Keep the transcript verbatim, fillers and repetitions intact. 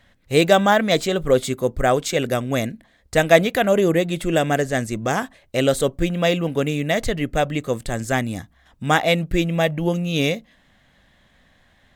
E higa mar mia achiel prochiko prauchiel gang'wen, Tanganyika noriwore gi chula mar Zanzibar e loso piny ma iluongo ni United Republic of Tanzania, ma en piny maduong'ie